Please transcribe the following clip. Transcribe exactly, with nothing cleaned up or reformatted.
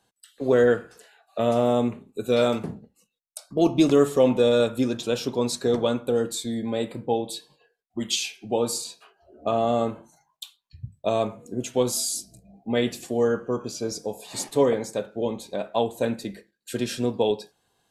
where um, the boat builder from the village Leshugonsk went there to make a boat which was uh, uh, which was made for purposes of historians that want an authentic traditional boat.